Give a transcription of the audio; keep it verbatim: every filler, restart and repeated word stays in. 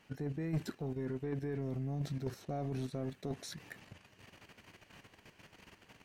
Debate over whether or not the flowers are toxic.